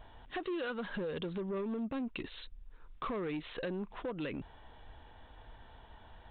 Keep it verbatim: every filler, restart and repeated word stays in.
Have you ever heard of the Roman bancus, Cories and Quadling?